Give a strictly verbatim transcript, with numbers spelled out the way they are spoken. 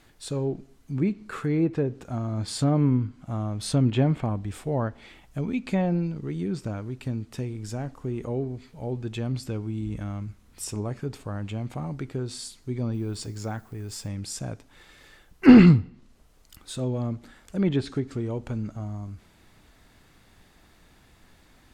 So we created uh, some uh, some gem file before, and we can reuse that. We can take exactly all all the gems that we um, selected for our gem file, because we're going to use exactly the same set. So um, let me just quickly open um,